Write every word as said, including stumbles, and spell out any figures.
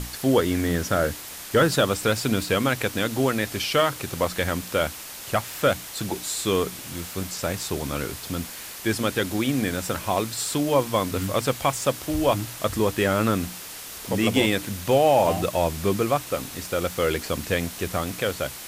två in i så här. Jag är så jävla stressad nu så jag märker att när jag går ner till köket och bara ska hämta kaffe så, så du får inte säga sånar ut, men det är som att jag går in i nästan halvsovande. Mm. Alltså jag passar på mm. att låta hjärnan ligga i ett bad ja. av bubbelvatten istället för liksom tänka tankar och så här.